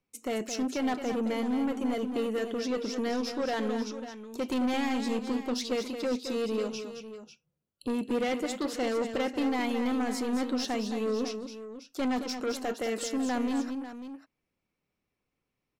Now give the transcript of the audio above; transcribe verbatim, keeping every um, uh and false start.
πιστέψουν και να περιμένουν με την ελπίδα τους για τους νέους ουρανούς και τη νέα γη που υποσχέθηκε ο Κύριος. Οι υπηρέτες του Θεού πρέπει να είναι μαζί με τους Αγίους και να τους προστατεύσουν να μην